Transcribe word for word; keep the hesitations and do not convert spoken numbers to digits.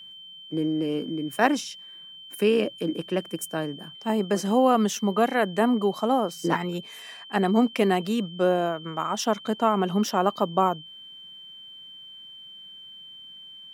للفرش في الإكلكتيك ستايل ده. طيب بس هو مش مجرد دمج وخلاص. لا. يعني أنا ممكن أجيب عشر قطع ملهمش علاقة ببعض